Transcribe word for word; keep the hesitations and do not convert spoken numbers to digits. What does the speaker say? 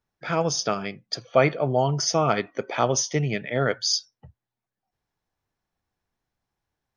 Palestine to fight alongside the Palestinian Arabs.